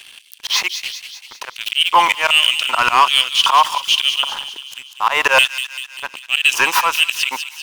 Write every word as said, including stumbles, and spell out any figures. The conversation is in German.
Schick mit der Bewegung her und dann Alario als Strafraumstürmer. Beide, beide sinnvoll, deswegen